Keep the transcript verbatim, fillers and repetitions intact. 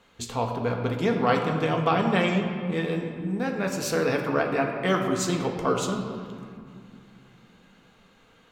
is talked about. But again, write them down by name, and not necessarily have to write down every single person.